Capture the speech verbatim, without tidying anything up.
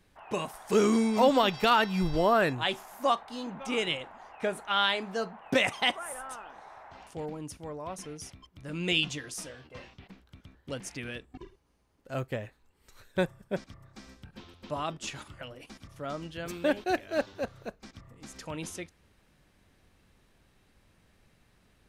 buffoon. Oh my god, you won. I fucking did it, because I'm the best. Four wins, four losses. The major circuit. Let's do it. Okay. Bob Charlie from Jamaica. He's twenty-six.